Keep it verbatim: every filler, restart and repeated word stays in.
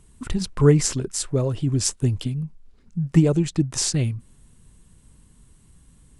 his bracelets while he was thinking. The others did the same.